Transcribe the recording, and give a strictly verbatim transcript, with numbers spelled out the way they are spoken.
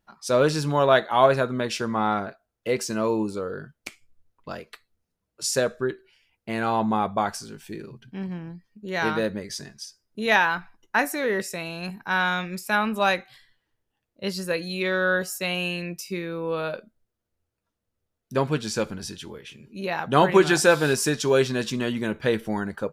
So it's just more like I always have to make sure my X and O's are like separate and all my boxes are filled. Mm-hmm. Yeah. If that makes sense. Yeah. I see what you're saying. Um, sounds like it's just like you're saying to... Uh, don't put yourself in a situation. Yeah. Don't put much. yourself in a situation that you know you're going to pay for in a couple